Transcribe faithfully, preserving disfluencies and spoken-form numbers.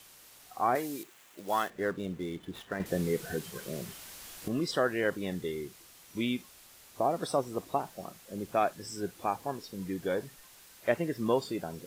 I want Airbnb to strengthen neighborhoods we're in. When we started Airbnb, we thought of ourselves as a platform, and we thought this is a platform that's going to do good. I think it's mostly done good.